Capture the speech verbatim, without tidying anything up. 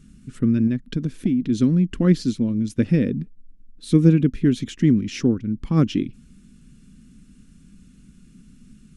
from the neck to the feet is only twice as long as the head, so that it appears extremely short and podgy.